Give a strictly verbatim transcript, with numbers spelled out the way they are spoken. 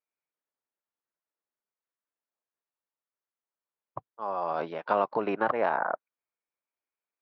Oh, ya kalau kuliner ya